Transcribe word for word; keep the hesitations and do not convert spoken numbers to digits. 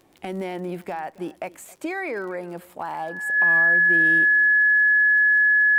And then you've got the exterior ring of flags are the